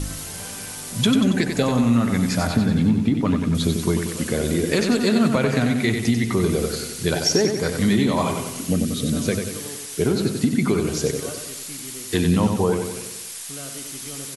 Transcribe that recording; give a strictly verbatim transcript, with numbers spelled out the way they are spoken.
Yo nunca he estado en una organización de ningún tipo en el que no se puede criticar al líder. Eso, eso me parece a mí que es típico de, los, de las sectas. Y me digo, oh, bueno, no soy una secta. Pero eso es típico de las sectas. El no poder